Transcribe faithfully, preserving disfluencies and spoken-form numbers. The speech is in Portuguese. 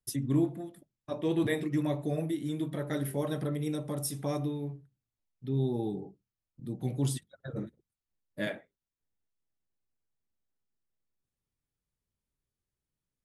esse grupo tá todo dentro de uma Kombi indo para Califórnia para a menina participar do, do, do concurso de casamento. É.